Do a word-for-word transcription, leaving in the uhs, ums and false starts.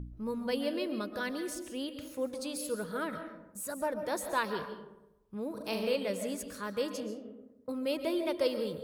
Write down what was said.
मुंबईअ में मकानी स्ट्रीट फूड जी सुरहाण ज़बरदस्त आहे। मूं अहिड़े लज़ीज़ खाधे जी उमेद ई न कई हुई।